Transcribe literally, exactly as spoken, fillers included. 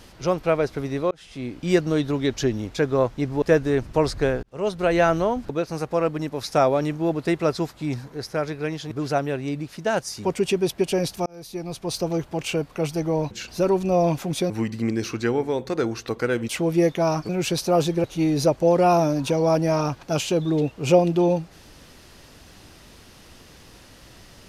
Rząd Prawa i Sprawiedliwości i jedno i drugie czyni, czego nie było wtedy. Polskę rozbrajano, obecna zapora by nie powstała, nie byłoby tej placówki Straży Granicznej, był zamiar jej likwidacji. Poczucie bezpieczeństwa jest jedną z podstawowych potrzeb każdego, zarówno funkcjonariusza. Wójt gminy Szudziałowo Tadeusz Tokarewicz. Człowieka, funkcjonariuszy Straży Granicznej, zapora, działania na szczeblu rządu.